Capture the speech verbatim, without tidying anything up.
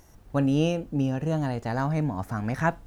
วันนี้มีเรื่องอะไรจะเล่าให้หมอฟังไหมครับ